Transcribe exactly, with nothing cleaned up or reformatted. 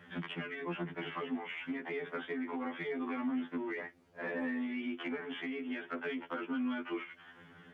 Συνεχώς αντιπεριφασμός, γιατί η έφταση η δικογραφία για τον γραμμένο στη Βουλή. Ε, η κυβέρνηση ίδια στα τέλη του περασμένου έτους